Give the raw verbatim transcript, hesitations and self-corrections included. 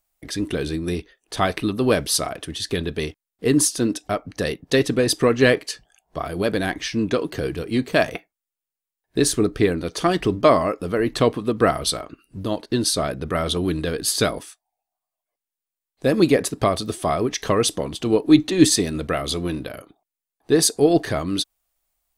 enclosing the title of the website, which is going to be Instant Update Database Project by webinaction dot co dot U K. This will appear in the title bar at the very top of the browser, not inside the browser window itself. Then we get to the part of the file which corresponds to what we do see in the browser window. This all comes